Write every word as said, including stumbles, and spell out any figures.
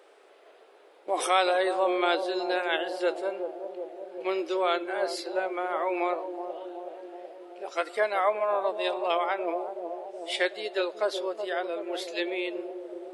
وقال أيضا: ما زلنا أعزة منذ أن أسلم عمر. لقد كان عمر رضي الله عنه شديد القسوة على المسلمين